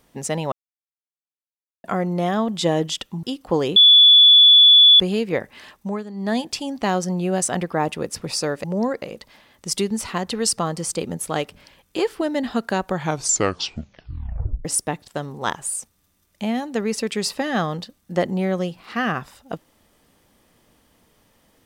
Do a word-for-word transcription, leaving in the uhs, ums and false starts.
anyway, are now judged equally behavior. More than nineteen thousand U S undergraduates were surveyed. More aid. The students had to respond to statements like, if women hook up or have sex, respect them less. And the researchers found that nearly half of